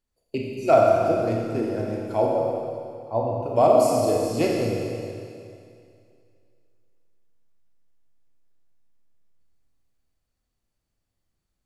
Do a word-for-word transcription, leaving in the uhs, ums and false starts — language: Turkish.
Etti zaten canım, etti. Yani kalmadı. Kalmadı. Var mı sizce? Sizce etmedi mi?